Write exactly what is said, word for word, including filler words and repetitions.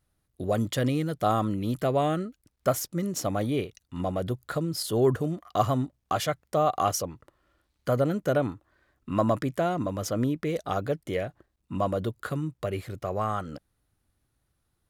वञ्चनेन तां नीतवान् तस्मिन् समये मम दुःखं सोढुम् अहम् अशक्ता आसं तदनन्तरं मम पिता मम समीपे आगत्य मम दुःखं परिहृतवान्